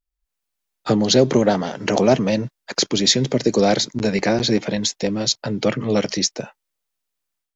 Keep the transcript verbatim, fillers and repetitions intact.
El museu programa, regularment, exposicions particulars dedicades a diferents temes entorn l'artista.